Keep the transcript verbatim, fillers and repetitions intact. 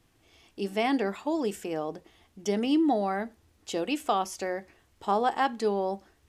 Evander Holyfield, Demi Moore, Jodie Foster, Paula Abdul,